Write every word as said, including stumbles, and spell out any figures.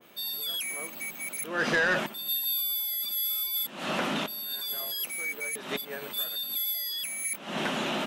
Do our share. And I'll show you guys the end product.